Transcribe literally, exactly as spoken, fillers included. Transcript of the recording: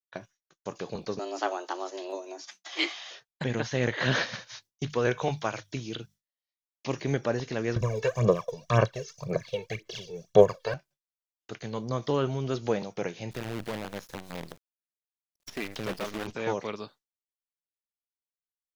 porque juntos no nos aguantamos ningunos, pero cerca y poder compartir, porque me parece que la vida es bonita cuando la compartes con la gente que importa, porque no, no todo el mundo es bueno, pero hay gente muy buena en este mundo. Sí, totalmente de acuerdo.